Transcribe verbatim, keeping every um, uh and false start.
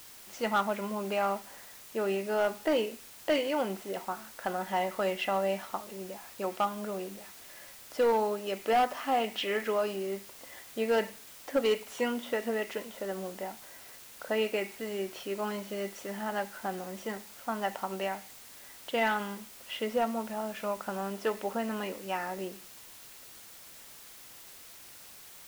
计划或者目标有一个备备用计划，可能还会稍微好一点，有帮助一点。就也不要太执着于一个特别精确特别准确的目标，可以给自己提供一些其他的可能性放在旁边，这样实现目标的时候可能就不会那么有压力。